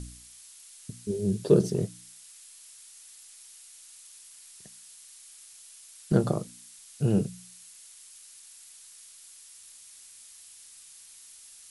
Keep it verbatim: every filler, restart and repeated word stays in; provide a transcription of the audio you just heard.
うん、そうですね。なんか、うん。